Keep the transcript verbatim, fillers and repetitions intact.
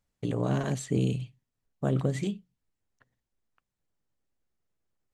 lo hace o algo así.